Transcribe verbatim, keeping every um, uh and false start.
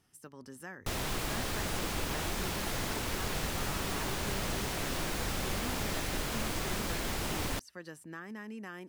Simple dessert. For just nine ninety-nine